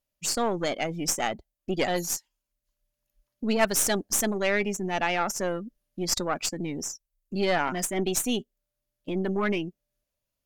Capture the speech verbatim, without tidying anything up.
soul lit, as you said, because yes. we have a sim- similarities in that I also used to watch the news. Yeah. M S N B C in the morning.